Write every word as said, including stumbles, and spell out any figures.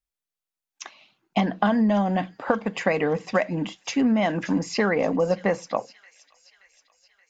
An unknown perpetrator threatened two men from Syria with a pistol.